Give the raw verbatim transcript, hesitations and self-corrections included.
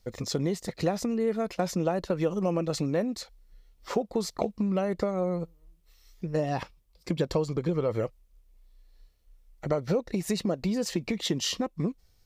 Zunächst der Klassenlehrer, Klassenleiter, wie auch immer man das nennt, Fokusgruppenleiter, ne, es gibt ja tausend Begriffe dafür. Aber wirklich sich mal dieses Figürchen schnappen